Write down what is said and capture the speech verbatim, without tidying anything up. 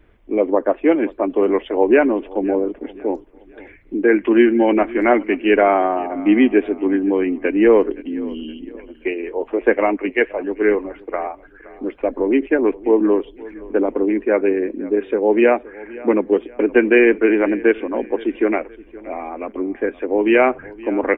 las vacaciones, tanto de los segovianos como del resto del turismo nacional que quiera vivir ese turismo de interior y que ofrece gran riqueza, yo creo, nuestra nuestra provincia, los pueblos de la provincia de, de Segovia. Bueno, pues pretende precisamente eso, ¿no? Posicionar a la provincia de Segovia como